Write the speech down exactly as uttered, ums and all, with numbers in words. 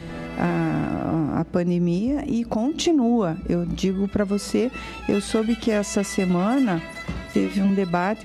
a, a pandemia e continua. Eu digo para você, eu soube que essa semana teve um debate